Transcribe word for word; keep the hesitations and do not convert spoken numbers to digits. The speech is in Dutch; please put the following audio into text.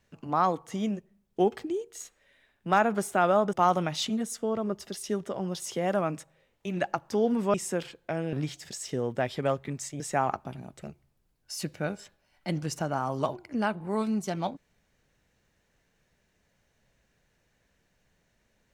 maal tien ook niet. Maar er bestaan wel bepaalde machines voor om het verschil te onderscheiden. Want in de atomen is er een lichtverschil dat je wel kunt zien in speciale apparaten. Super. En bestaat dat al lang, lab-grown diamant?